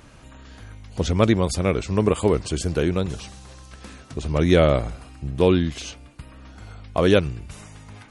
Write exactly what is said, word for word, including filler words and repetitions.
José Mari Manzanares, un hombre joven, sesenta y un años. José María Dolls Avellán,